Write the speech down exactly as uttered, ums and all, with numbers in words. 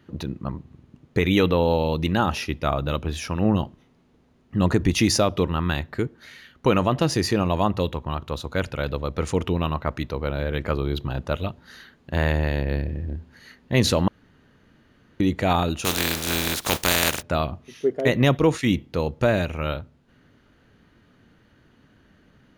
periodo di nascita della PlayStation uno, nonché P C, Saturn e Mac. Poi novantasei sino al novantotto con Octo Soccer tre, dove per fortuna hanno capito che era il caso di smetterla. E, e insomma, di calcio, di, di scoperta. E ne approfitto per